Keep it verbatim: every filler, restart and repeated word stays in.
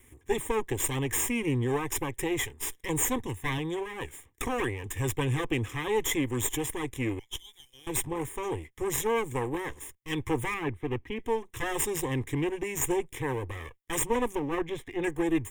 They focus on exceeding your expectations and simplifying your life. Corient has been helping high achievers just like you lives more fully, preserve their wealth, and provide for the people, causes, and communities they care about. As one of the largest integrated